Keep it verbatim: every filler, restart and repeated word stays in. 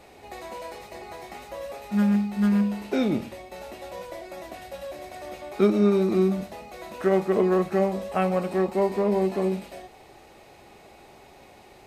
Ooh. Ooh, ooh, ooh. Grow, grow, grow, grow. I want to grow, grow, grow, grow, grow.